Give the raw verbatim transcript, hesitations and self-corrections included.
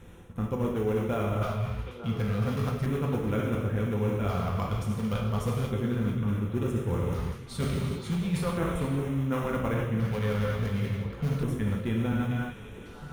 tanto de vuelta y terminó siendo tan popular que la trajeron de vuelta a bastantes ocasiones en, en futuras y por Shuji y Sokka son una buena pareja que no podría ver venir juntos en la tienda